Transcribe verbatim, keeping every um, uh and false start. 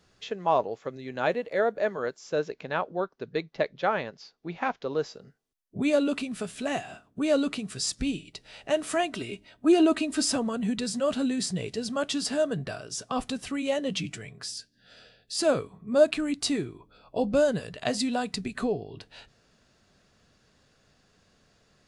model from the United Arab Emirates says it can outwork the big tech giants, we have to listen. We are looking for flair, we are looking for speed, and frankly, we are looking for someone who does not hallucinate as much as Herman does after three energy drinks. So, Mercury two, or Bernard as you like to be called,